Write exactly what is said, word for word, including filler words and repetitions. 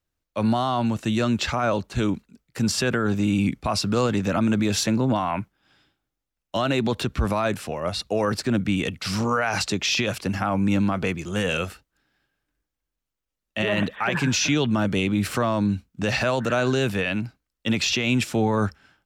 a mom with a young child to consider the possibility that I'm going to be a single mom, unable to provide for us, or it's going to be a drastic shift in how me and my baby live. And yeah. I can shield my baby from the hell that I live in in exchange for